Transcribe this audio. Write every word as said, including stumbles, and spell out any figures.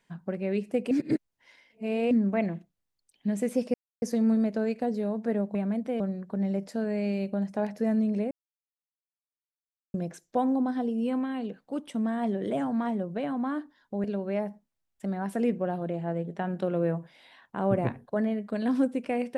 porque viste que, eh, bueno, no sé si es que soy muy metódica yo, pero obviamente con, con el hecho de cuando estaba estudiando inglés, me expongo más al idioma, lo escucho más, lo leo más, lo veo más, o lo vea, se me va a salir por las orejas de que tanto lo veo. Ahora, con el, con la música esta